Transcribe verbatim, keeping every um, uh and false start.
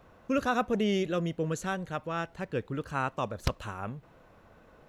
คุณลูกค้าครับพอดีเรามีโปรโมชั่นครับว่าถ้าเกิดคุณลูกค้าตอบแบบสอบถาม